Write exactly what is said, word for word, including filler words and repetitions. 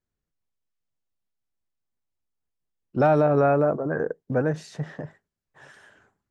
لا لا لا لا، بلا- بلاش.